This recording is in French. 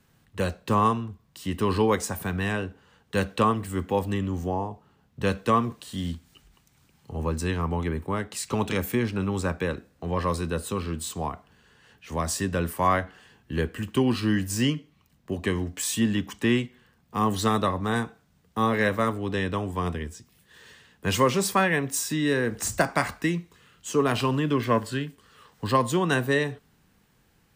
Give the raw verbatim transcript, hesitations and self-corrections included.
de Tom qui est toujours avec sa femelle, de Tom qui ne veut pas venir nous voir, de Tom qui, on va le dire en bon québécois, qui se contrefiche de nos appels. On va jaser de ça jeudi soir. Je vais essayer de le faire le plus tôt jeudi pour que vous puissiez l'écouter en vous endormant, en rêvant vos dindons vendredi. Mais je vais juste faire un petit, euh, petit aparté sur la journée d'aujourd'hui. Aujourd'hui, on avait